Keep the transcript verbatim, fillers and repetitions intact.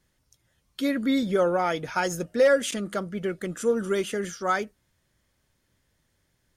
Kirby, you're right. Has the player seen computer-controlled racers, right?